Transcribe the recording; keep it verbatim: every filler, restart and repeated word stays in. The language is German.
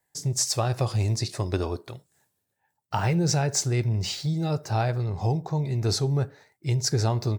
in zweifacher Hinsicht von Bedeutung. Einerseits leben China, Taiwan und Hongkong in der Summe insgesamt